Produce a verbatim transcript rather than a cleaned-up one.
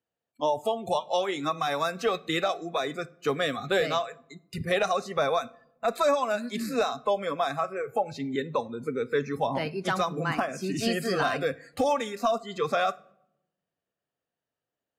哦，疯狂 all in 啊，买完就跌到五百亿的九妹嘛，对，然后赔了好几百万。那最后呢，一次啊都没有卖，他是奉行严董的这个这句话，对，一张不卖，奇迹自来，对，脱离超级韭菜要